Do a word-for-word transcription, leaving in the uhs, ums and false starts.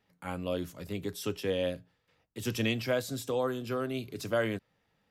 and life. I think it's such a it's such an interesting story and journey. It's a very